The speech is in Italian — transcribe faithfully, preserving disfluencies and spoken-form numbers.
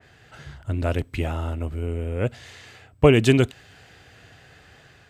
andare piano. Poi leggendo